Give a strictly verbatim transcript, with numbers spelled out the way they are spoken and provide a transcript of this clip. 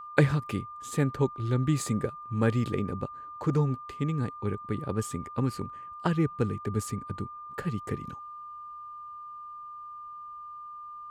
ꯑꯩꯍꯥꯛꯀꯤ ꯁꯦꯟꯊꯣꯛ ꯂꯝꯕꯤꯁꯤꯡꯒ ꯃꯔꯤ ꯂꯩꯅꯕ ꯈꯨꯗꯣꯡꯊꯤꯅꯤꯡꯉꯥꯏ ꯑꯣꯏꯔꯛꯄ ꯌꯥꯕꯁꯤꯡ ꯑꯃꯁꯨꯡ ꯑꯔꯦꯞꯄ ꯂꯩꯇꯕꯁꯤꯡ ꯑꯗꯨ ꯀꯔꯤ-ꯀꯔꯤꯅꯣ?